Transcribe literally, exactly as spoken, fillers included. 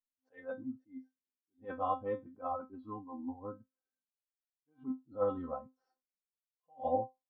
say that means he's Yehveh, the God of Israel, the Lord. Here's our Levites. Paul